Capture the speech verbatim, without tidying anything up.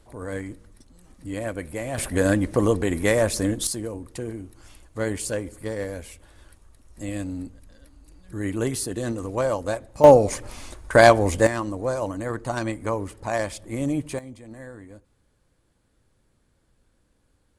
operate. You have a gas gun, you put a little bit of gas in it, C O two, very safe gas, and release it into the well. That pulse travels down the well, and every time it goes past any change in area,